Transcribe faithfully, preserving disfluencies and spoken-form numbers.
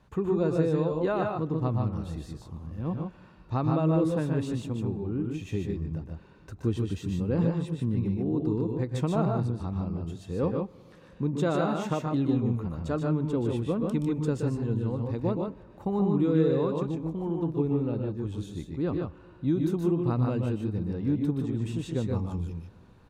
풀고 가세요. 야 하고도 반말할 수 있을 거예요. 반말로 사연과 신청곡을 주셔야 됩니다. 듣고 싶으신 노래, 하고 싶은 얘기 모두 백천아 해서 반말로 주세요. 문자 샵 일공육일, 짧은 문자 오십 원, 긴 문자 사진 전송은 백 원, 콩은 무료예요. 지금 콩으로도 보이는 라디오 보실 수 있고요. 유튜브로 반말 주셔도 됩니다. 유튜브 지금 실시간 방송 중